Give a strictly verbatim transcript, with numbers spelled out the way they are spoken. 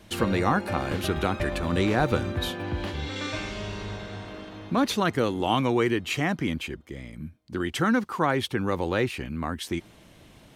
From the archives of Doctor Tony Evans. Much like a long-awaited championship game, the return of Christ in Revelation marks the